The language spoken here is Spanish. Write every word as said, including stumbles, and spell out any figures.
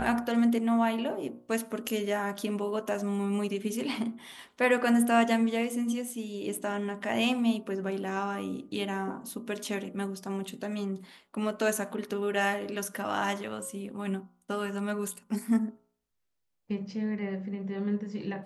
Actualmente no bailo y pues porque ya aquí en Bogotá es muy, muy difícil, pero cuando estaba allá en Villavicencio sí estaba en una academia y pues bailaba y, y era súper chévere. Me gusta mucho también como toda esa cultura, los caballos y bueno, todo eso me gusta. Qué chévere, definitivamente sí. La